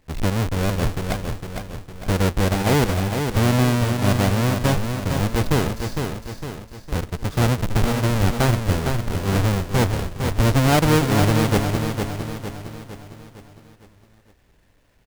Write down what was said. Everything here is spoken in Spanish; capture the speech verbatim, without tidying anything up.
Pero por ahora tienen herramientas como T C S, porque tú sabes que estás dando una parte de todo. Es un árbol, un árbol, un árbol.